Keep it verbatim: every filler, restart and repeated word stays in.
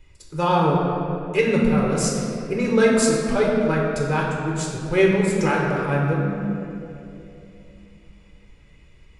Thou, in the palace, any lengths of pipe like to that which the Quabos drag behind them?